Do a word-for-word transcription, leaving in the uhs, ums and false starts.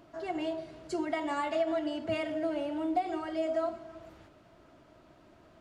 వాక్యమే చూడనాడేమో నీ పేరును ఏముండెనో లేదో